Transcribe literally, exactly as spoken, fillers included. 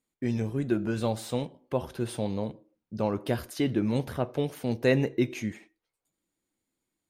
Une rue de Besançon porte son nom, dans le quartier de Montrapon-Fontaine-Écu.